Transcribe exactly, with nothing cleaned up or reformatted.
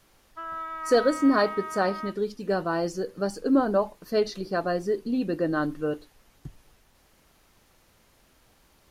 Zerrissenheit bezeichnet richtigerweise, was immer noch fälschlicherweise Liebe genannt wird.